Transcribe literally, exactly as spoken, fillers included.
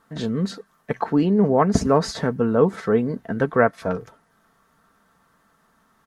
Legend: A queen once lost her beloved ring in the Grabfeld.